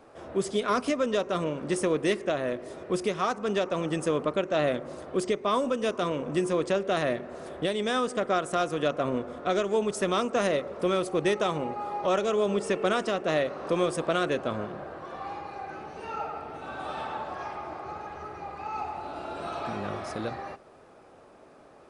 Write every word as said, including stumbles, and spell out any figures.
उसकी आंखें बन जाता हूँ जिससे वो देखता है, उसके हाथ बन जाता हूँ जिनसे वो पकड़ता है, उसके पाँव बन जाता हूँ जिनसे वो चलता है, यानी मैं उसका कारसाज हो जाता हूँ। अगर वो मुझसे मांगता है तो मैं उसको देता हूँ, और अगर वो मुझसे पनाह चाहता है तो मैं उसे पनाह देता हूँ।